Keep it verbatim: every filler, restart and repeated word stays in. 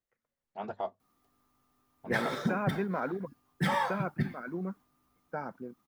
عندك حق. يعني افتعب للمعلومه افتعب للمعلومه افتعب